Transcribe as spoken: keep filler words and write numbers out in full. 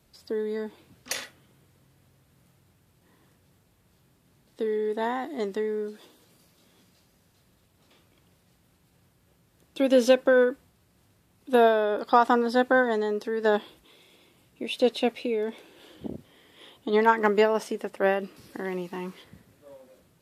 through your through that and through through the zipper, the cloth on the zipper, and then through the your stitch up here, and you're not going to be able to see the thread or anything.